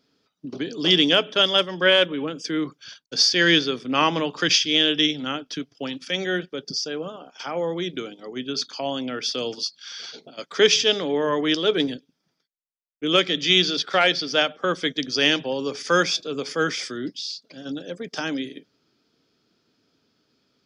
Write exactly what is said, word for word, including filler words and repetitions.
leading up to unleavened bread, we went through a series of nominal Christianity, not to point fingers, but to say, well, how are we doing? Are we just calling ourselves a Christian, or are we living it? We look at Jesus Christ as that perfect example, the first of the first fruits, and every time he